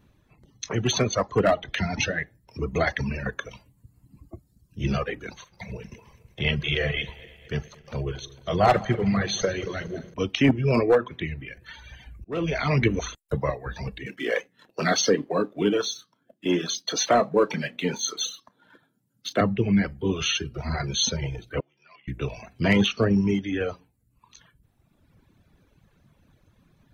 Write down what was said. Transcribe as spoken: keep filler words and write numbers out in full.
ever since I put out the contract with Black America, you know, they've been f***ing with me. The N B A been f***ing with us. A lot of people might say, like, well, Cube, you want to work with the N B A. Really, I don't give a f*** about working with the N B A. When I say work with us, is to stop working against us. Stop doing that bullshit behind the scenes that we know you're doing. Mainstream media,